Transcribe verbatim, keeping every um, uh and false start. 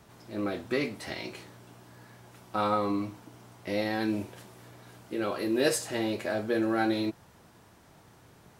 in my big tank. Um, and you know, in this tank I've been running